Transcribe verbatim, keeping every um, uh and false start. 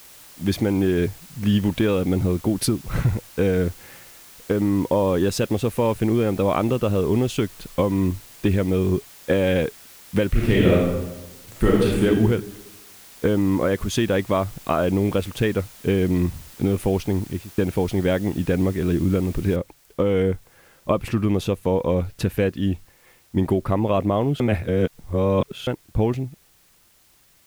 hvis man øh, lige vurderede, at man havde god tid. øh, øhm, og jeg satte mig så for at finde ud af, om der var andre, der havde undersøgt om det her med, at valgplakater førte til flere uheld. Øhm, og jeg kunne se, at der ikke var øh, nogen resultater, øh, noget forskning, eksisterende forskning, hverken i Danmark eller i udlandet på det her. Øh, og jeg besluttede mig så for at tage fat i min gode kammerat Magnus, øh, og Svend Poulsen.